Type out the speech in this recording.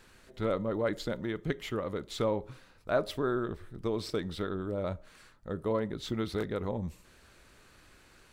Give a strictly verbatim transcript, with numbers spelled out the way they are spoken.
Uh, my wife sent me a picture of it, so that's where those things are uh, are going as soon as they get home.